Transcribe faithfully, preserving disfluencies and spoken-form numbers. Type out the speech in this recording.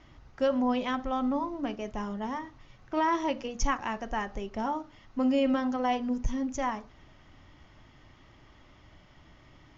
cứ môi áp lo nông mấy cái tàu ra Kla hay cái chắc à cái ta tây cao mà người mang cái lại nụ than chạy